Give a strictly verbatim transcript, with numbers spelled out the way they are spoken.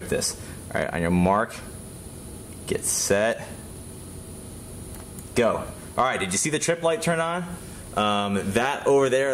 this. All right, on your mark, get set, go. All right, did you see the trip light turn on? Um, that over there